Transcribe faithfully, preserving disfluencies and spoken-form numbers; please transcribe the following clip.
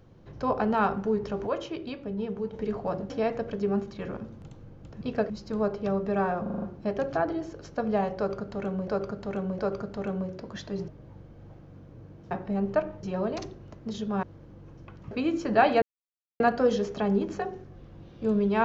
то она будет рабочей и по ней будут переходы. Я это продемонстрирую. И как вот я убираю этот адрес, вставляю тот, который мы, тот, который мы, тот, который мы только что сделали. Enter, сделали, нажимаю. Видите, да, я на той же странице, и у меня